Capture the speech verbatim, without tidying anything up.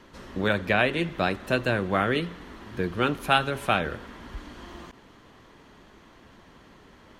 We are guided by Tadawari, the grandfather fire.